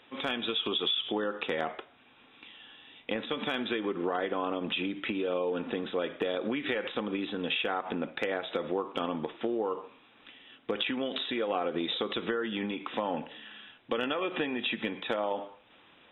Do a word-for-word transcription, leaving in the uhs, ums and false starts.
Sometimes this was a square cap, and sometimes they would write on them G P O and things like that. We've had some of these in the shop in the past. I've worked on them before, but you won't see a lot of these, so it's a very unique phone. But another thing that you can tell